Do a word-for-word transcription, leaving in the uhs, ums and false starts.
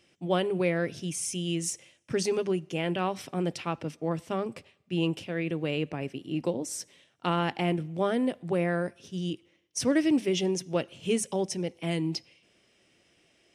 One where he sees presumably Gandalf on the top of Orthanc being carried away by the eagles, uh, and one where he sort of envisions what his ultimate end